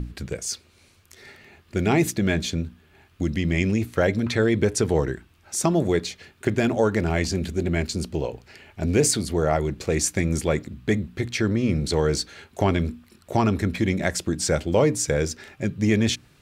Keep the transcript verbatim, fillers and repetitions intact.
to this. The ninth dimension would be mainly fragmentary bits of order, some of which could then organize into the dimensions below. And this is where I would place things like big picture memes, or as quantum, quantum computing expert Seth Lloyd says, the initial